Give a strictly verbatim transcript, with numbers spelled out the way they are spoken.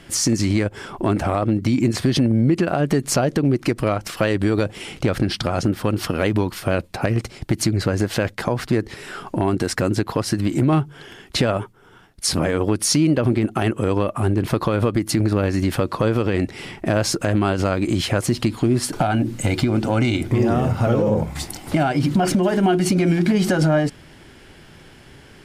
Jetzt sind Sie hier und haben die inzwischen mittelalte Zeitung mitgebracht, Freie Bürger, die auf den Straßen von Freiburg verteilt bzw. verkauft wird. Und das Ganze kostet wie immer, tja, zwei Euro zehn, davon gehen ein Euro an den Verkäufer bzw. die Verkäuferin. Erst einmal sage ich herzlich gegrüßt an Ecki und Olli. Ja, hallo. Ja, ich mache es mir heute mal ein bisschen gemütlich, das heißt,